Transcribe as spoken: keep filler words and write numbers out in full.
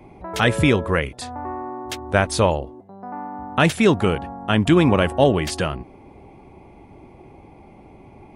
I feel great. That's all. I feel good. I'm doing what I've always done.